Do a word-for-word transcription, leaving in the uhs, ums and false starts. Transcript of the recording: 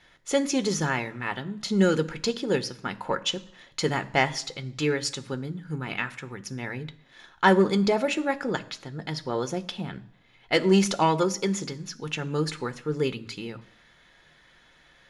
Since you desire, madam, to know the particulars of my courtship to that best and dearest of women whom I afterwards married, I will endeavour to recollect them as well as I can, at least all those incidents which are most worth relating to you.